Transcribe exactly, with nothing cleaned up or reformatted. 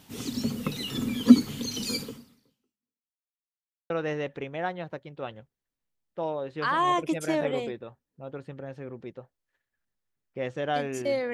Pero desde primer año hasta quinto año. Todo, yo, ah, nosotros qué siempre chévere. En ese grupito. Nosotros siempre en ese grupito. Que ese era qué el... Chévere.